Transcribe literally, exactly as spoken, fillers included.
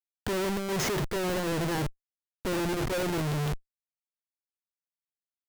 Puedo no decir toda la verdad, pero no puedo mentir.